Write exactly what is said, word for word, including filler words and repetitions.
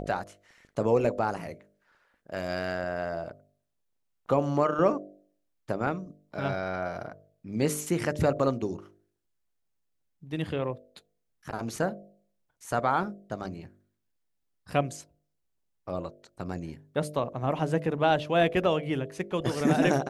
بتاعتي. طب اقول لك بقى على حاجه. آه كم مره تمام ها. آه ميسي خد فيها البالون دور؟ اديني خيارات. خمسة، سبعة، تمانية. خمسة. غلط، تمانية. يا اسطى انا هروح اذاكر بقى شويه كده واجي لك سكه ودغري انا عرفت.